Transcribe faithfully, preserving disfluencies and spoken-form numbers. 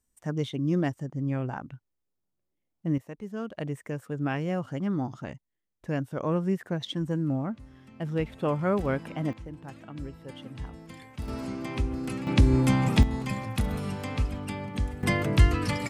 establish a new method in your lab. In this episode, I discuss with Maria Eugenia Monge to answer all of these questions and more as we explore her work and its impact on research in health.